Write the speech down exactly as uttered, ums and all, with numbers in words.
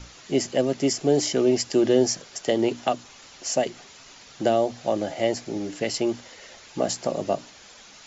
It's advertisement showing students standing upside down on a hands refreshing, much talked about.